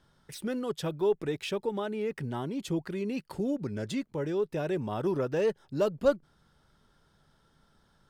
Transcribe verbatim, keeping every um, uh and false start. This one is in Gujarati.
બેટ્સમેનનો છગ્ગો પ્રેક્ષકોમાંની એક નાની છોકરીની ખૂબ નજીક પડ્યો ત્યારે મારું હૃદય લગભગ